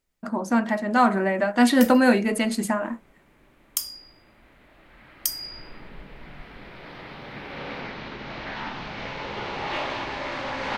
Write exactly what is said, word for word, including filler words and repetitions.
口算跆拳道之类的，但是都没有一个坚持下来。